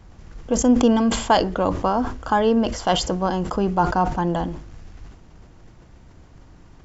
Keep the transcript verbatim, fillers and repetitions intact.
Chrysanthemum Fried Grouper Curry Mixed Vegetable and Kuih Bakar Pandan